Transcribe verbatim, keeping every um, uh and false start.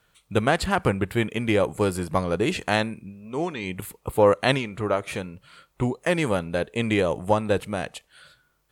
The match happened between India versus Bangladesh, and no need f- for any introduction to anyone that India won that match.